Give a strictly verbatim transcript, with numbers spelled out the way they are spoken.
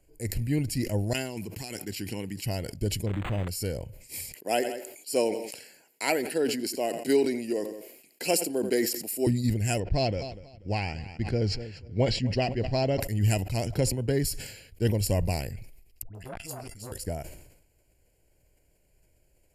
a community around the product that you're going to be trying to that you're going to be trying to sell, right? right. So I'd encourage you to start building your customer base before you even have a product. Why? Because once you drop your product and you have a customer base, they're going to start buying. Scott.